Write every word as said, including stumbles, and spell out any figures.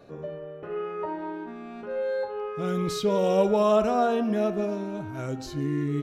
and saw what I never had seen.